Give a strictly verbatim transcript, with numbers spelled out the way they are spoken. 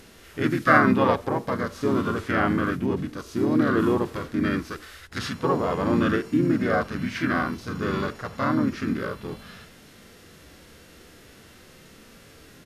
evitando la propagazione delle fiamme alle due abitazioni e alle loro pertinenze, che si trovavano nelle immediate vicinanze del kapano incendiato.